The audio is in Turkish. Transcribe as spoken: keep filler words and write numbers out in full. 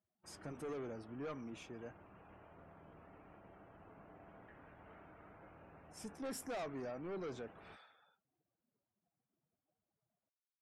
Sıkıntılı biraz, biliyor musun iş yeri? Stresli abi ya, ne olacak?